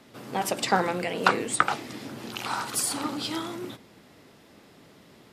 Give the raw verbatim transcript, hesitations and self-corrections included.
That's a term I'm going to use. Oh, it's so yum.